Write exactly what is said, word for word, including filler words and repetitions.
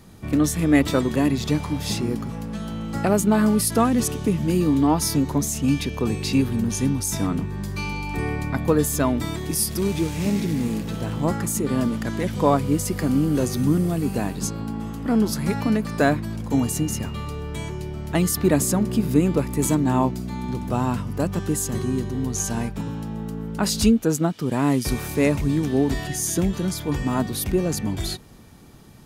que nos remete a lugares de aconchego. Elas narram histórias que permeiam o nosso inconsciente coletivo e nos emocionam. A coleção Estúdio Handmade da Roca Cerâmica percorre esse caminho das manualidades para nos reconectar com o essencial. A inspiração que vem do artesanal, do barro, da tapeçaria, do mosaico. As tintas naturais, o ferro e o ouro que são transformados pelas mãos.